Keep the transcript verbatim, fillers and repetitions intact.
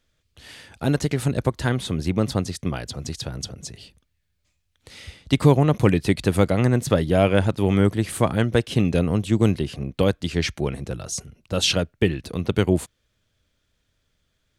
Ein Artikel von Epoch Times vom siebenundzwanzigsten Mai zweitausendzweiundzwanzig. Die Corona-Politik der vergangenen zwei Jahre hat womöglich vor allem bei Kindern und Jugendlichen deutliche Spuren hinterlassen. Das schreibt Bild unter Berufung